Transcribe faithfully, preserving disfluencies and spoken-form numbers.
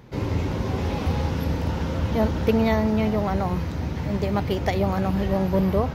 Yung, tingnan nyo yung ano, hindi makita yung ano, yung bundok.